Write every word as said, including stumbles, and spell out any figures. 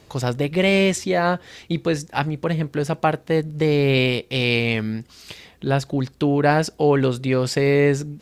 cosas de Grecia, y pues a mí, por ejemplo, esa parte de eh, las culturas o los dioses